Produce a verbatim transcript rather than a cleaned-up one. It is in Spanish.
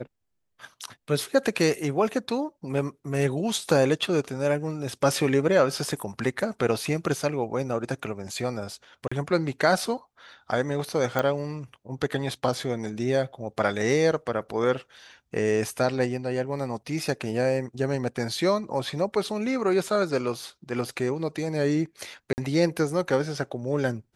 Pues fíjate que igual que tú, me, me gusta el hecho de tener algún espacio libre, a veces se complica, pero siempre es algo bueno ahorita que lo mencionas. Por ejemplo, en mi caso, a mí me gusta dejar a un, un pequeño espacio en el día como para leer, para poder eh, estar leyendo ahí alguna noticia que ya llame mi atención, o si no, pues un libro, ya sabes, de los, de los que uno tiene ahí pendientes, ¿no? Que a veces se acumulan.